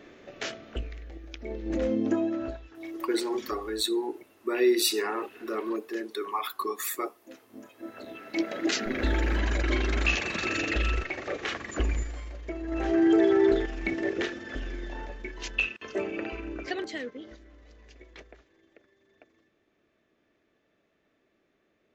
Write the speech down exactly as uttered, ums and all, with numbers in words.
Représente un réseau bayésien d'un modèle de Markov. Come on, Toby.